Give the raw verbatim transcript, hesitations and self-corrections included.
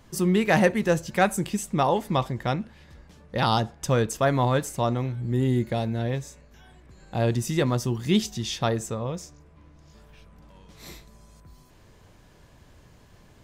So mega happy, dass ich die ganzen Kisten mal aufmachen kann. Ja, toll. Zweimal Holztarnung. Mega nice. Also, die sieht ja mal so richtig scheiße aus.